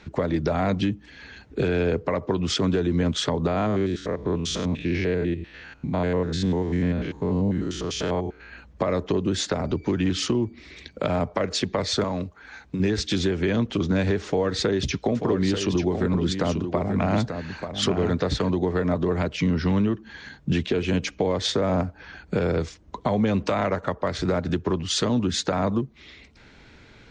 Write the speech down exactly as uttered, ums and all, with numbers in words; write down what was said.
qualidade, é, para a produção de alimentos saudáveis, para a produção que gere maior desenvolvimento econômico e social para todo o Estado. Por isso, a participação nestes eventos, né, reforça este compromisso este do governo compromisso do Estado do, do Paraná, Estado do Paraná, sob a orientação do governador Ratinho Júnior, de que a gente possa eh, aumentar a capacidade de produção do Estado,